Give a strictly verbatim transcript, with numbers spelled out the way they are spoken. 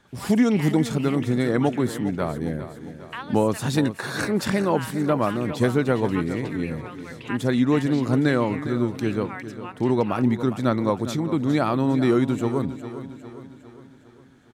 후륜 구동차들은 굉장히 애먹고 있습니다. 예. 뭐 사실 큰 차이는 없습니다만은 제설 작업이 예. 좀 잘 이루어지는 것 같네요. 그래도 이렇게 저 도로가 많이 미끄럽지는 않은 것 같고 지금도 눈이 안 오는데 여의도 쪽은